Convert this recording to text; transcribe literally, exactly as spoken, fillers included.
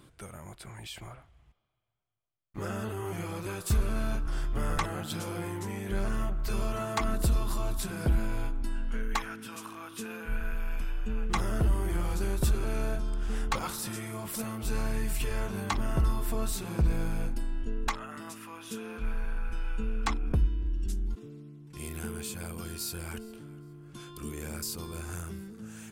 دارم و تو میشمارم. منو یادته، من هر جایی میرم دارم تو خاطره، ببین تو خاطره. منو یادته وقتی گفتم ضعیف کرده منو فاصله، منو فاصله. این همه شبای سرد روی اعصاب هم